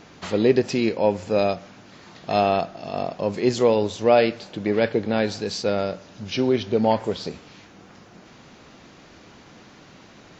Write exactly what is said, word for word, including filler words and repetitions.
validity of uh, uh, uh, of Israel's right to be recognized as a Jewish democracy.